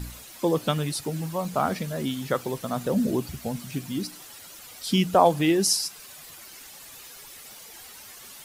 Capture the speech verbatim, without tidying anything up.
colocando isso como vantagem, né, e já colocando até um outro ponto de vista, que talvez